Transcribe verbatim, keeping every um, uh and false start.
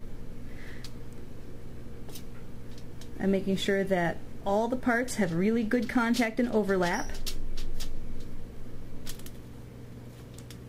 I'm making sure that all the parts have really good contact and overlap.